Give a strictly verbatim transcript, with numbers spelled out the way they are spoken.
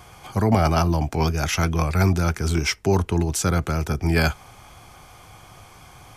román állampolgársággal rendelkező sportolót szerepeltetnie.